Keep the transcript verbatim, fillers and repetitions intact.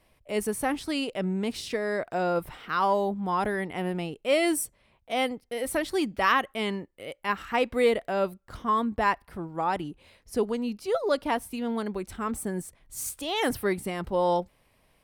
is essentially a mixture of how modern M M A is, and essentially that and a hybrid of combat karate. So when you do look at Stephen Wonderboy Thompson's stance, for example,